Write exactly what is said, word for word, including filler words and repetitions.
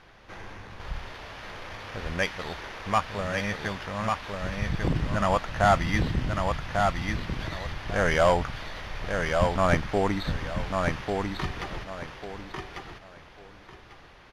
There's a neat little muffler and air filter on it. Muffler and air filter on it. Don't know what the carby is. Don't know what the carby is. Very old. Very old. nineteen forties. Very old. nineteen forties.